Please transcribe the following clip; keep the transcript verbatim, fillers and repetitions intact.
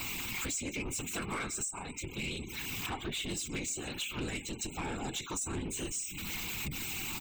Proceedings of the Royal Society publishes research related to biological sciences.